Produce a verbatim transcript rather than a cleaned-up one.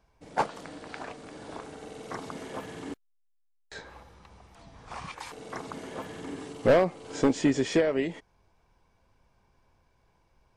Well, since she's a Chevy,